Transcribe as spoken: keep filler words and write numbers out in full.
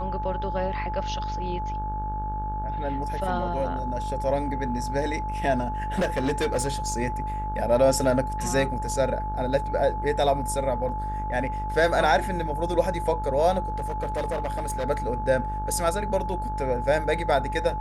برضه غيّر حاجة في شخصيتي. إحنا المضحك ف في الموضوع إن أنا الشطرنج بالنسبة لي أنا أنا خلّيته يبقى زي شخصيتي، يعني أنا مثلًا أنا كنت زيك آه. متسرع، أنا لعبت بقى بقيت ألعب متسرع برضه، يعني فاهم، أنا عارف إن المفروض الواحد يفكّر، وآه أنا كنت أفكّر تلات، أربع، خمس لعبات لقدّام، بس مع ذلك برضه كنت فاهم باجي بعد كده